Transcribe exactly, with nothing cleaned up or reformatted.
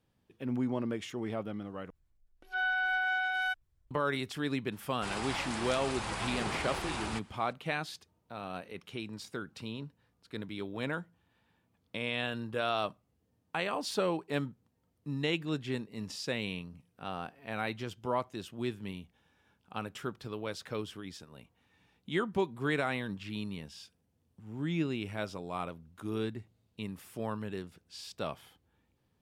and we want to make sure we have them in the right order. Barty, it's really been fun. I wish you well with the G M Shuffle, your new podcast uh, at Cadence thirteen. It's going to be a winner. And uh, I also am negligent in saying, uh, and I just brought this with me on a trip to the West Coast recently, your book, Gridiron Genius, really has a lot of good, informative stuff.